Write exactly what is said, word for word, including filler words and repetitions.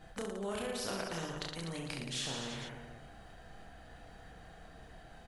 The waters are out in Lincolnshire.